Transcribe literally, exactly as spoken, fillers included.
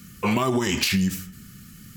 On my way, Chief.